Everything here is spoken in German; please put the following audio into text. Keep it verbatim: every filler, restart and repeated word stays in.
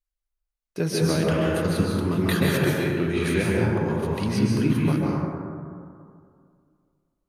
Des Weiteren versucht man Kräfte durch Werbung auf diesen Briefmarken.